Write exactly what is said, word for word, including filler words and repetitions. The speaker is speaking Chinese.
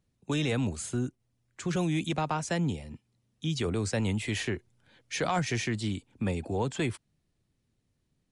威廉姆斯出生于一八八三年，一九六三年去世，是二十世纪美国最